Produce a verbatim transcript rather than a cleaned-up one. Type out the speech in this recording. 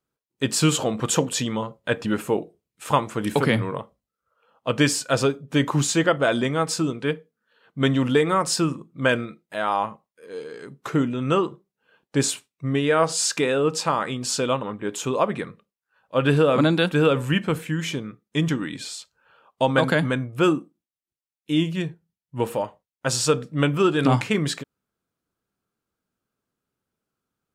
et tidsrum på to timer, at de vil få, frem for de fem okay. minutter. Og det, altså, det kunne sikkert være længere tid end det, men jo længere tid man er øh, kølet ned, des mere skade tager ens celler, når man bliver tøet op igen. Og det hedder, det? det hedder reperfusion injuries. Og man, okay. man ved ikke, hvorfor. Altså, så man ved, det er nogle Nå. kemiske